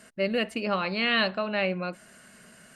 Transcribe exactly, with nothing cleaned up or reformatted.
Đến lượt chị hỏi nha, câu này mà